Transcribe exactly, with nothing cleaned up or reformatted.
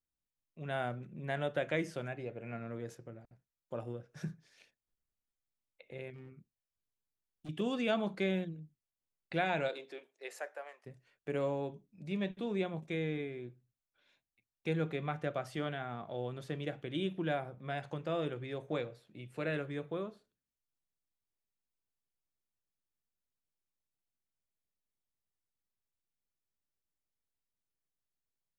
Una, una nota acá y sonaría, pero no, no lo voy a hacer por, la- por las dudas. Em, y tú, digamos que, claro, y tú- exactamente, pero dime tú, digamos, qué, qué es lo que más te apasiona o no sé, miras películas, me has contado de los videojuegos y fuera de los videojuegos.